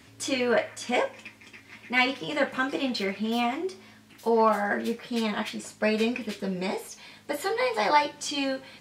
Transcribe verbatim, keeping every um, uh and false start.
to tip. Now you can either pump it into your hand or you can actually spray it in because it's a mist. But sometimes I like to